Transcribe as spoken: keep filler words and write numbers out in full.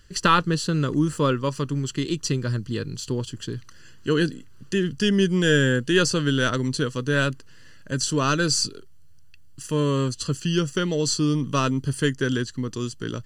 Start med sådan at udfolde, hvorfor du måske ikke tænker, at han bliver den store succes. Jo, jeg, det, det, er min, øh, det jeg så vil argumentere for, det er, at, at Suárez for tre fire fem år siden var den perfekte Atletico Madrid-spiller.